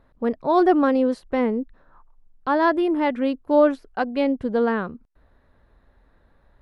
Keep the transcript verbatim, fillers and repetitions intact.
When all the money was spent, Aladdin had recourse again to the lamp.